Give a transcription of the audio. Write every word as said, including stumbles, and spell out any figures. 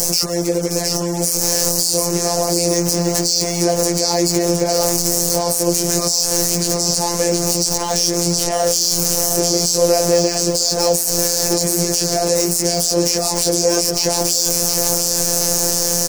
Trying to get a bit extra room. So now I mean it to see that the guys getting better. Unfortunately, it's time and it's passion and cash. So that then as itself is gonna get you better if you have some chops and more for chops.